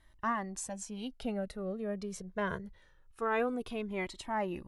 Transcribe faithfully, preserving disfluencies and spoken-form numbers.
And, says he, King O'Toole, you're a decent man, for I only came here to try you,